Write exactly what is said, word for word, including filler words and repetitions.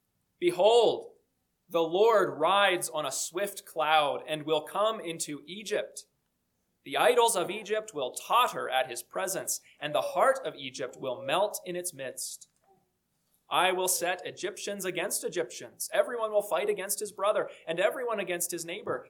Behold, the Lord rides on a swift cloud and will come into Egypt. The idols of Egypt will totter at his presence, and the heart of Egypt will melt in its midst. I will set Egyptians against Egyptians. Everyone will fight against his brother, and everyone against his neighbor.